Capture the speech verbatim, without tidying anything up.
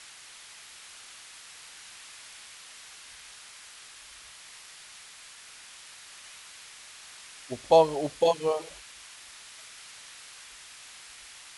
Au port, au port, euh,